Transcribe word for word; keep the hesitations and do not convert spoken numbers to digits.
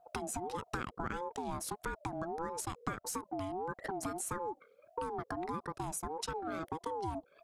Cảnh sống hiện tại của anh thì xuất phát từ mong muốn sẽ tạo dựng nên một không gian sống nơi mà con người có thể sống chan hòa với thiên nhiên